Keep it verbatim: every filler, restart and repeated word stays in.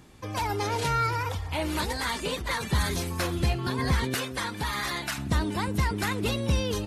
Emang lagi tampan, memang lagi tampan, tampan tampan gini.